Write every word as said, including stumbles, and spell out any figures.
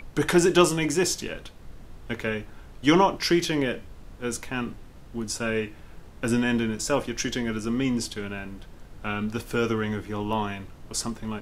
because it doesn't exist yet. Okay, you're not treating it, as Kant would say, as an end in itself. You're treating it as a means to an end, um, the furthering of your line, or something like